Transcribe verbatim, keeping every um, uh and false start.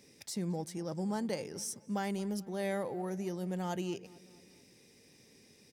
to Multi-Level Mondays. My name is Blair, or the Illuminati.